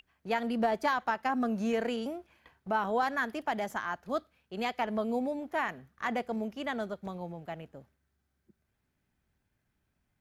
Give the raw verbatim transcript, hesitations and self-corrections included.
yang dibaca apakah menggiring bahwa nanti pada saat H U T ini akan mengumumkan, ada kemungkinan untuk mengumumkan itu?